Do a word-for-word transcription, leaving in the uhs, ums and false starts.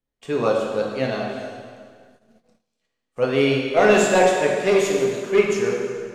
to us, but in us. For the earnest expectation of the creature